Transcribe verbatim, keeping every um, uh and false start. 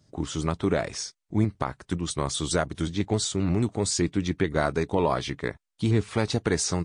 Cursos naturais. O impacto dos nossos hábitos de consumo no conceito de pegada ecológica, que reflete a pressão